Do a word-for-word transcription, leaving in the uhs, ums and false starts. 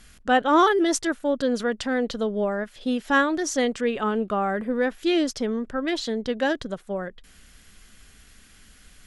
But on Mister Fulton's return to the wharf, he found a sentry on guard who refused him permission to go to the fort.